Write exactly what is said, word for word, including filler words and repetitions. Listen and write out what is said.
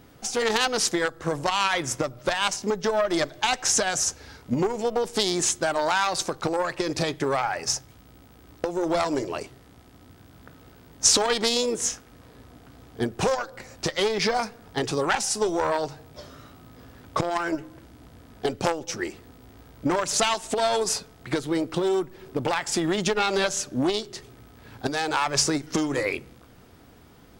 The Western Hemisphere provides the vast majority of excess movable feast that allows for caloric intake to rise, overwhelmingly. Soybeans and pork to Asia and to the rest of the world, corn and poultry. North-south flows, because we include the Black Sea region on this, wheat, and then obviously food aid.